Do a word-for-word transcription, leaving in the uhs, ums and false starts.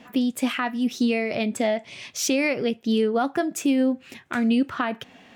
happy to have you here and to share it with you. Welcome to our new podcast.